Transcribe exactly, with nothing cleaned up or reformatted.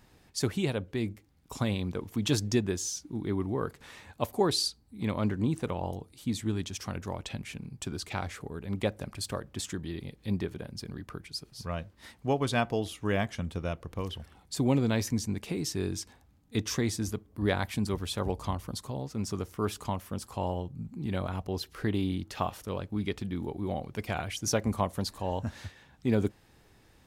So he had a big claim that if we just did this, it would work. Of course, you know, underneath it all, he's really just trying to draw attention to this cash hoard and get them to start distributing it in dividends and repurchases. Right. What was Apple's reaction to that proposal? So one of the nice things in the case is it traces the reactions over several conference calls. And so the first conference call, you know, Apple's pretty tough. They're like, we get to do what we want with the cash. The second conference call, you know, the